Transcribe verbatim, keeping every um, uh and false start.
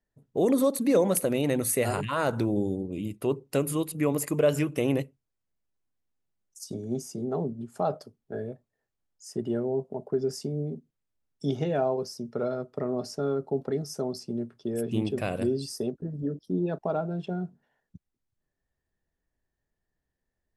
Ou nos outros biomas também, né? No Ah, Cerrado e to- tantos outros biomas que o Brasil tem, né? sim, sim, não, de fato, é, seria uma uma coisa assim irreal assim para para nossa compreensão assim, né? Porque a Sim, gente cara. desde sempre viu que a parada já